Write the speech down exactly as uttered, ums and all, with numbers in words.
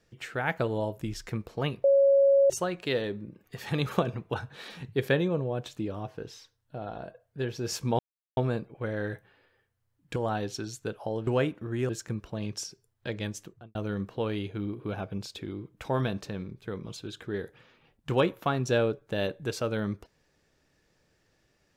track of all of these complaints. It's like uh, if anyone if anyone watched The Office, uh, there's this moment where realizes that all of Dwight realizes complaints against another employee who who happens to torment him throughout most of his career. Dwight finds out that this other employee